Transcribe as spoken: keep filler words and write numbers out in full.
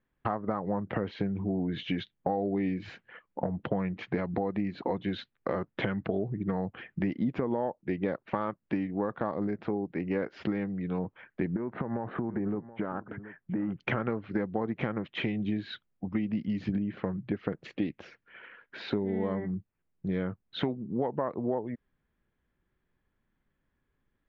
have that one person who is just always on point. Their bodies are just a temple, you know. They eat a lot, they get fat, they work out a little, they get slim, you know. They build some muscle, they look jacked. They kind of, their body kind of changes really easily from different states. So, Mm. um, yeah. So what about what